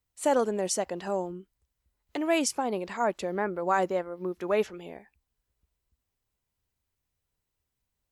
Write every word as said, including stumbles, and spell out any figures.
settled in their second home, and Ray's finding it hard to remember why they ever moved away from here.